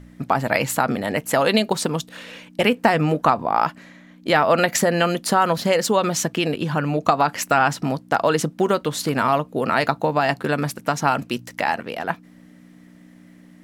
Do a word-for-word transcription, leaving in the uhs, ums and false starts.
reissaaminen. Että se oli niin kuin semmoista erittäin mukavaa. Ja onneksi sen on nyt saanut Suomessakin ihan mukavaksi taas, mutta oli se pudotus siinä alkuun aika kova ja kyllä mä sitä tasaan pitkään vielä.